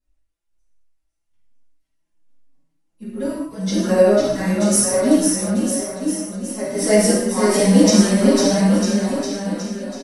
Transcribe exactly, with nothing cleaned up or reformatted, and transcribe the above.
ఇప్పుడు కొంచెం కరగవచ్చు టైం తీసుకొని పెద్ద సైజు చిన్నది చిన్నది